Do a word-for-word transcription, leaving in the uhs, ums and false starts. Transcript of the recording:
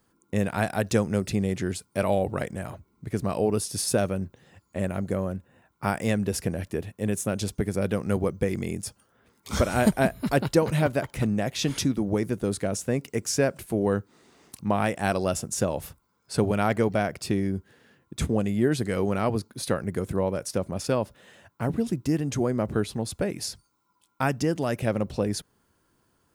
And I, I don't know teenagers at all right now because my oldest is seven and I'm going, I am disconnected. And it's not just because I don't know what bae means, but I, I, I don't have that connection to the way that those guys think except for my adolescent self. So when I go back to twenty years ago, when I was starting to go through all that stuff myself, I really did enjoy my personal space. I did like having a place